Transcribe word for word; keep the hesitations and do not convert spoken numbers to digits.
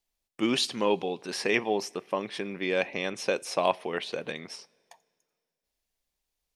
Boost Mobile disables the function via handset software settings.